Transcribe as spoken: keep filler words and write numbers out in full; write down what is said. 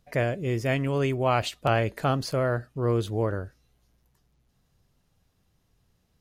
is annually washed by Kamsar Rose Water.